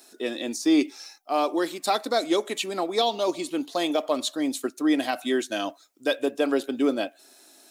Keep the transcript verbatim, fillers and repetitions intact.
and, and see uh, where he talked about Jokic. You know, we all know he's been playing up on screens for three and a half years now that, that Denver has been doing that.